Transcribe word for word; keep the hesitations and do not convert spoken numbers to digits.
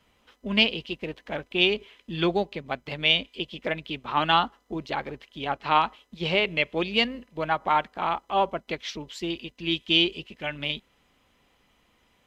उन्हें एकीकृत करके लोगों के मध्य में एकीकरण की भावना को जागृत किया था। यह नेपोलियन बोनापार्ट का अप्रत्यक्ष रूप से इटली के एकीकरण में